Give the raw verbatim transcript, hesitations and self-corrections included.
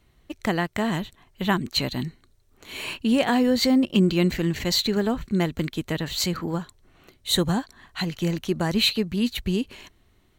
कलाकार रामचरण। ये आयोजन Indian film festival of Melbourne की तरफ से हुआ। सुबह हल्की हल्की बारिश के बीच भी